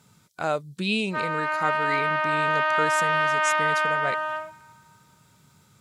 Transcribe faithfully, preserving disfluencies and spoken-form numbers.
of being in recovery and being a person who's experienced whatever I